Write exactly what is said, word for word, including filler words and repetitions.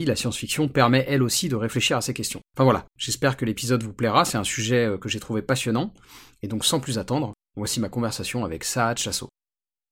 la science-fiction permet elle aussi de réfléchir à ces questions. Enfin voilà, j'espère que l'épisode vous plaira, c'est un sujet que j'ai trouvé passionnant, et donc sans plus attendre, voici ma conversation avec Saad Chasso.